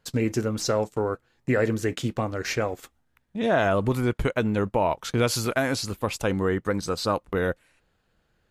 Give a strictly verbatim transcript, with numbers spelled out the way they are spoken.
made to themselves for the items they keep on their shelf. Yeah, what do they put in their box? Because this is, I think this is the first time where he brings this up, where